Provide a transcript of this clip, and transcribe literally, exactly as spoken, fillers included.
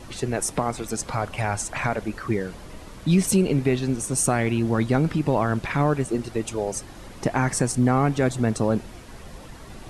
that sponsors this podcast, How to Be Queer. YouSeen envisions a society where young people are empowered as individuals to access non-judgmental and